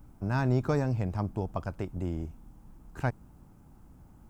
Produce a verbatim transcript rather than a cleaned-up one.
หน้านี้ก็ยังเห็นทำตัวปกติดีใคร